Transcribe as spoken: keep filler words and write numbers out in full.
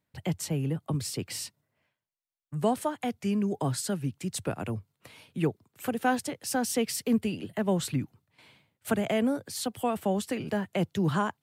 at tale om sex. Hvorfor er det nu også så vigtigt, spørger du? Jo, for det første så er sex en del af vores liv. For det andet, så prøv at forestille dig, at du har